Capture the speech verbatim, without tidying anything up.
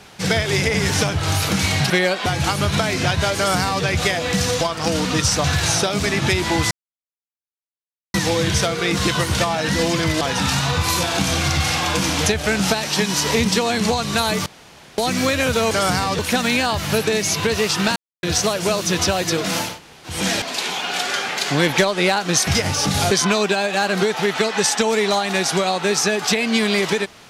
Barely hit it, so I'm amazed. I don't know how they get one hall this size. So many people supporting so many different guys all in one. Different factions enjoying one night. One winner though how coming up for this British Masters Light Welter title. We've got the atmosphere. Yes, there's no doubt, Adam Booth. We've got the storyline as well. There's uh, genuinely a bit of